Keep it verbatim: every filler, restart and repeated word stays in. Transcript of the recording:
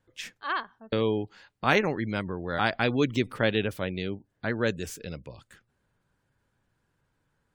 Ah. Okay. So I don't remember where. I, I would give credit if I knew. I read this in a book.